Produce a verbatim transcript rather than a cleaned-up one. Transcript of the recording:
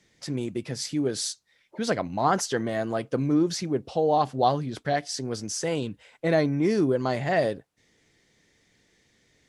to me because he was he was like a monster, man. Like the moves he would pull off while he was practicing was insane. And I knew in my head,